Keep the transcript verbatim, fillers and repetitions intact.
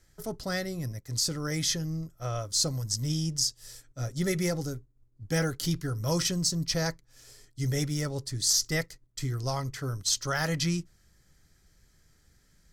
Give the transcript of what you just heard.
careful planning and the consideration of someone's needs, uh, you may be able to better keep your emotions in check. You may be able to stick to your long-term strategy.